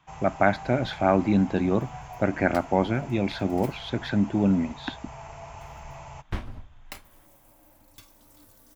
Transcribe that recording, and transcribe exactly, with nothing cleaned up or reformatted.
La pasta es fa el dia anterior perquè reposa i els sabors s'accentuen més.